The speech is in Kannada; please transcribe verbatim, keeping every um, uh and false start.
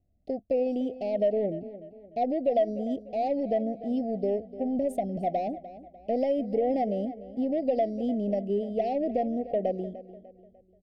ತುಪೇಳಿ ಆವರೋಳ್ ಅವುಗಳಲ್ಲಿ ಆವುದನು ಈವುದೋ ಕುಂಭಸಂಭವ. ಎಲೈ ದ್ರೋಣನೆ, ಇವುಗಳಲ್ಲಿ ನಿನಗೆ ಯಾವುದನ್ನು ಕೊಡಲಿ?